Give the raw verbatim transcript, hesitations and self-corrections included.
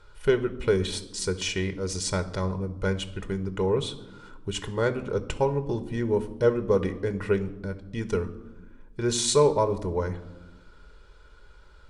"Favorite place," said she, as they sat down on a bench between the doors, which commanded a tolerable view of everybody entering at either. "It is so out of the way."